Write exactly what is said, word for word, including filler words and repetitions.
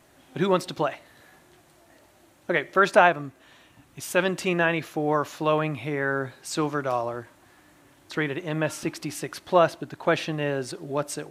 But who wants to play? Okay, first item, a seventeen ninety-four flowing hair silver dollar. It's rated M S sixty-six plus, but the question is, what's it